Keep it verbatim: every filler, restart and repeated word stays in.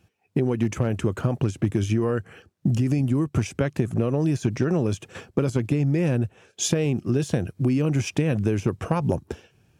in what you're trying to accomplish, because you are giving your perspective, not only as a journalist, but as a gay man, saying, listen, we understand there's a problem.